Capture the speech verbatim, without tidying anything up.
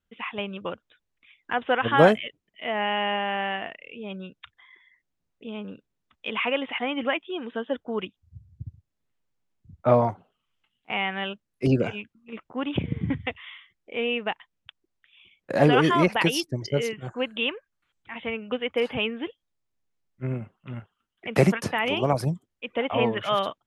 سحلاني برضه. انا بصراحة والله. آه يعني يعني الحاجة اللي سحلاني دلوقتي مسلسل كوري. اه. انا ال... ايه بقى؟ ال... الكوري ايه بقى؟ ايوه، ايه بصراحة ايه بعيد قصه المسلسل ده؟ سكويد جيم عشان الجزء التالت هينزل. امم امم انت اتفرجت التالت عليه؟ والله العظيم. التالت اه هينزل شفته. اه